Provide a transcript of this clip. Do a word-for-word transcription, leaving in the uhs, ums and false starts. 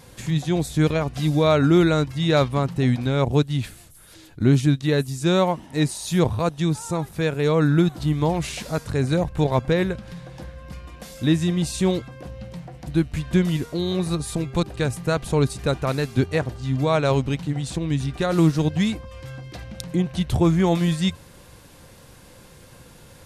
Fusion sur R D W A le lundi à vingt et une heures, rediff le jeudi à dix heures et sur Radio Saint-Ferréol le dimanche à treize heures. Pour rappel, les émissions depuis deux mille onze sont podcastables sur le site internet de R D W A, la rubrique émission musicale. Aujourd'hui, une petite revue en musique